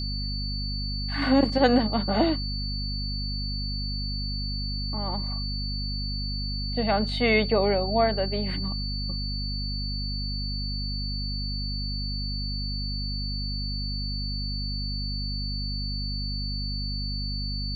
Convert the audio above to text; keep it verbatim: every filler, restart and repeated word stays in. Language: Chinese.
真的吗？哦，就想去有人味儿的地方。